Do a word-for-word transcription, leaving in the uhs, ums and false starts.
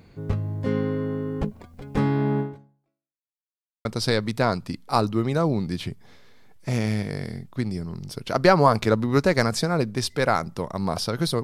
cinquantasei abitanti al duemilaundici, e quindi io non so. Cioè, abbiamo anche la Biblioteca Nazionale d'Esperanto a Massa. Questo